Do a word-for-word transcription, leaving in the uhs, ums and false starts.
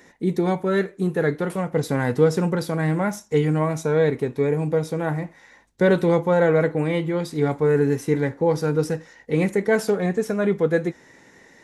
Y tú vas a poder interactuar con los personajes. Tú vas a ser un personaje más, ellos no van a saber que tú eres un personaje, pero tú vas a poder hablar con ellos y vas a poder decirles cosas. Entonces, en este caso, en este escenario hipotético,